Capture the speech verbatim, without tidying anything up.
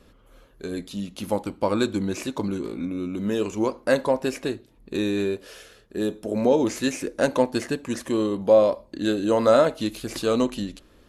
euh, qui, qui vont te parler de Messi comme le, le- le meilleur joueur incontesté. Et, et pour moi aussi, c'est incontesté puisque bah il y, y en a un qui est Cristiano qui,